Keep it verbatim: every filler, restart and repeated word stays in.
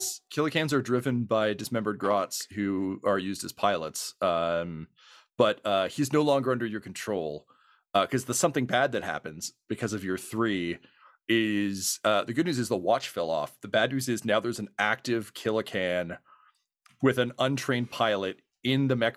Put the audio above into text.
Killicans are driven by dismembered grots who are used as pilots. Um, but uh, he's no longer under your control because uh, the something bad that happens because of your three is uh, the good news is the watch fell off. The bad news is now there's an active Killican with an untrained pilot in the mech